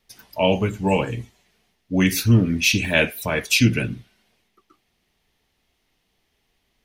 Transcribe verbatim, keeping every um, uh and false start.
Albert Roy, with whom she had five children.